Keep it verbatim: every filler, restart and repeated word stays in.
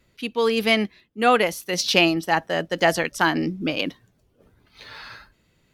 people even notice this change that the, the desert sun made?